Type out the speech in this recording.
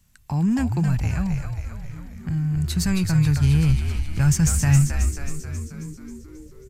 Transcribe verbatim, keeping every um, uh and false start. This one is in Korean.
없는 꼬마래요. 음, 조성희 감독이 여섯 살